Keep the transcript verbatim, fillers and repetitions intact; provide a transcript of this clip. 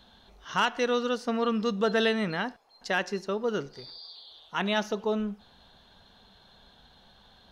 हा ते रोज रोज समोरून दूध बदलल्याने ना चहाची चव बदलते. आणि असं कोण